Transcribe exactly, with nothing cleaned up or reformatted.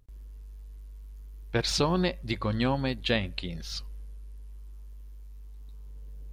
Persone di cognome Jenkins